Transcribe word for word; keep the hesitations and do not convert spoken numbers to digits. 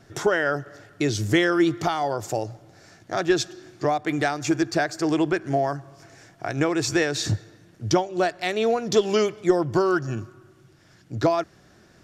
Prayer is very powerful. Now just dropping down through the text a little bit more. Uh, notice this. Don't let anyone dilute your burden. God